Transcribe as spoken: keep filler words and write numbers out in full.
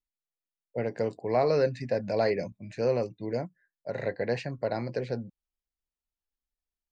Per a calcular la densitat de l'aire en funció de l'altura, es requereixen paràmetres addicionals.